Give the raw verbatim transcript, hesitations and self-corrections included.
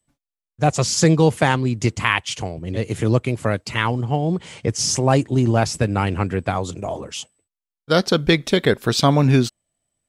That's a single family detached home. And if you're looking for a townhome, it's slightly less than nine hundred thousand dollars. That's a big ticket for someone who's